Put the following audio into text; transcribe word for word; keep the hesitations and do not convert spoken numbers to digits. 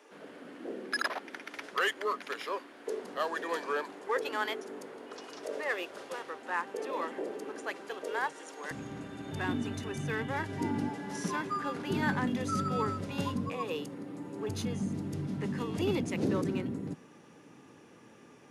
Great work, Fischl. How are we doing, Grim? Working on it. Very clever back door. Looks like Philip Mass's work. Bouncing to a server. Surf Kalina underscore V A, which is the Kalina Tech building in